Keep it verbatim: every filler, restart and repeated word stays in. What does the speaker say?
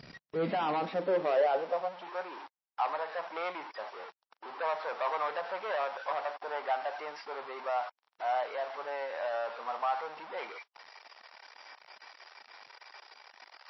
এটা আমার সাথেও হয়। আমি তখন কি করি, আমার একটা প্লে লিস্ট আছে, বুঝতে পারছো, তখন ওইটা থেকে হঠাৎ করে গানটা চেঞ্জ করে দেই, বা এরপরে তোমার বাটন টিপে